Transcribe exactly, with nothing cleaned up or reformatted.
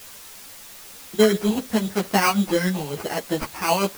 Their deep and profound journeys at this power